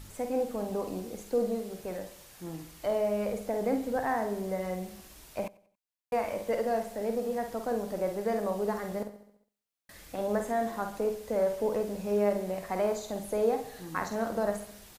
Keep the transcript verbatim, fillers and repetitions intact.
سكني فندقي، استوديوز وكده. آه استخدمت بقى ال تقدر استغل بيها الطاقة المتجددة اللي موجودة عندنا. يعني مثلا حطيت فوق اللي هي الخلايا الشمسية عشان اقدر